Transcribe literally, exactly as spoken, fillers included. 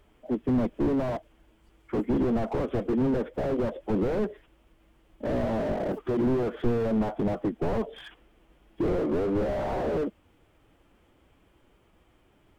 στην Αθήνα το χίλια εννιακόσια πενήντα επτά για σπουδές, ε, τελείωσε μαθηματικός και βέβαια